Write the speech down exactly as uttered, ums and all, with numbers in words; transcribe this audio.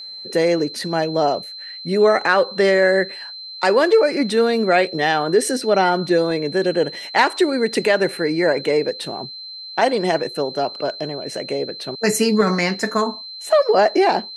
daily to my love. You are out there. I wonder what you're doing right now. And this is what I'm doing. And da, da, da. After we were together for a year, I gave it to him. I didn't have it filled up, but anyways, I gave it to him. Was he romantical? Somewhat, yeah.